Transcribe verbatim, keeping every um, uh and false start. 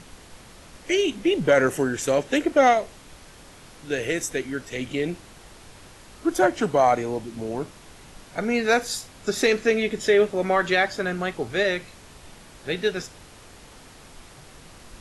be be better for yourself. Think about the hits that you're taking. Protect your body a little bit more. I mean, that's the same thing you could say with Lamar Jackson and Michael Vick. They did this.